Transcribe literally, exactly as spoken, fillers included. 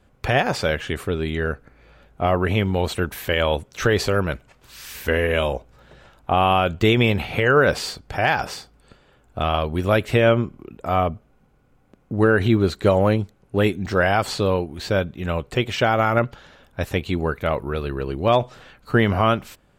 pass, actually, for the year. Uh, Raheem Mostert, fail. Trey Sermon, fail. Uh, Damian Harris, pass. Uh, we liked him uh, where he was going late in draft, so we said, you know, take a shot on him. I think he worked out really, really well. Kareem Hunt,